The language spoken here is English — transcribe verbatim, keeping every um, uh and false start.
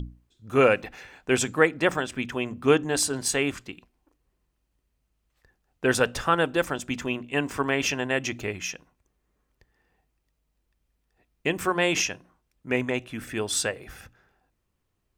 good. There's a great difference between goodness and safety. There's a ton of difference between information and education. Information may make you feel safe.